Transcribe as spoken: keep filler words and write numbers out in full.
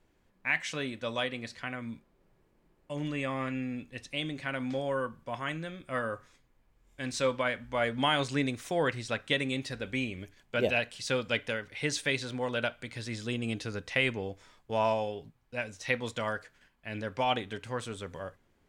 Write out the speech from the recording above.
actually the lighting is kind of only on, it's aiming kind of more behind them, or and so by by Miles leaning forward, he's like getting into the beam, but yeah. that so like the his face is more lit up because he's leaning into the table while that the table's dark and their body their torsos are dark.